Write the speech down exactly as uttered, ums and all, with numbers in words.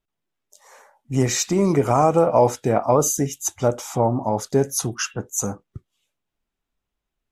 Wir stehen gerade auf der Aussichtsplattform auf der Zugspitze.